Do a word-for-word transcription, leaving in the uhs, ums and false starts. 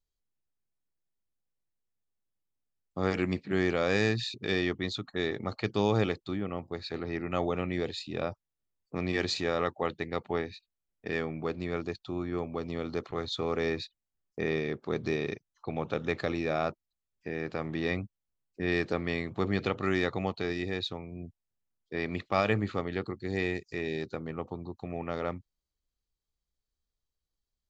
A ver, mis prioridades, eh, yo pienso que más que todo es el estudio, ¿no? Pues elegir una buena universidad, una universidad a la cual tenga pues eh, un buen nivel de estudio, un buen nivel de profesores, eh, pues de como tal de calidad eh, también. Eh, también pues mi otra prioridad, como te dije, son eh, mis padres, mi familia, creo que eh, también lo pongo como una gran